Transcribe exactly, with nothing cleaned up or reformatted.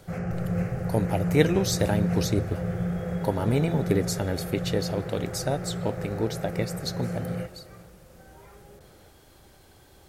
Compartir-los serà impossible, com a mínim utilitzant els fitxers autoritzats obtinguts d'aquestes companyies.